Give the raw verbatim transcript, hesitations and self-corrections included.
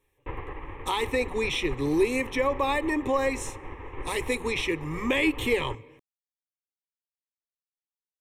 I think we should leave Joe Biden in place. I think we should make him